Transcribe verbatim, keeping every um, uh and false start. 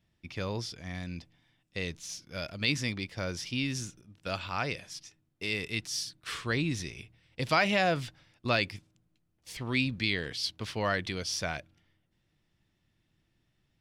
kills, and it's uh, amazing because he's the highest. It, it's crazy. If I have like three beers before I do a set,